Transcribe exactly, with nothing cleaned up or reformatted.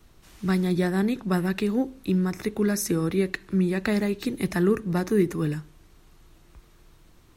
Baina jadanik badakigu immatrikulazio horiek milaka eraikin eta lur batu dituela.